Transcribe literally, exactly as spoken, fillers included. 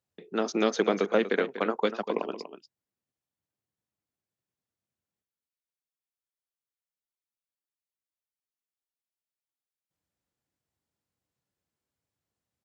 No, no sé cuántos hay, pero conozco estas por lo menos.